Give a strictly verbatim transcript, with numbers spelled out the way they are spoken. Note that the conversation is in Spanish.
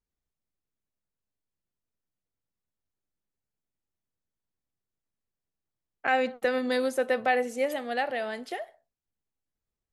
A mí también me gusta, ¿te parece si hacemos la revancha?